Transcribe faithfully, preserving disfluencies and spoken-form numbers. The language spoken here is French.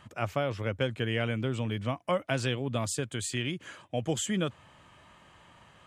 À faire, je vous rappelle que les Islanders ont les devants un à zéro dans cette série. On poursuit notre